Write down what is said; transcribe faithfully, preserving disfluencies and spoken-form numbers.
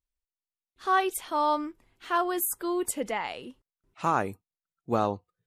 Hi, Tom. How was school today? Hi. Well,